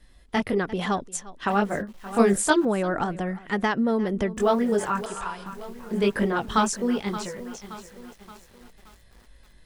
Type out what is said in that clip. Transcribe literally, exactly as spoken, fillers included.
That could not be helped, however, for in some way or other, at that moment their dwelling was occupied, and they could not possibly enter it.